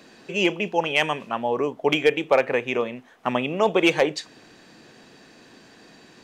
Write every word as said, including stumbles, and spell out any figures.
எப்படி போனீங்க மேம்? நம்ம ஒரு கொடி கட்டி பறக்கிற ஹீரோயின், நம்ம இன்னும் பெரிய ஹைட்ஸ்